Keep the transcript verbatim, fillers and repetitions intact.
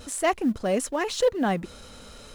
Second place, why shouldn't I be?